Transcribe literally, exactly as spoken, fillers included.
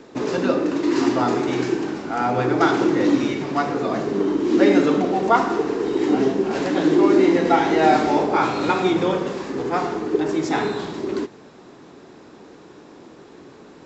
chất lượng hoàn toàn thì à, mời các bạn có thể đi tham quan theo dõi. Đây là giống của Pháp. Thế là chúng tôi thì hiện tại có khoảng năm nghìn đôi của Pháp đang sinh sản.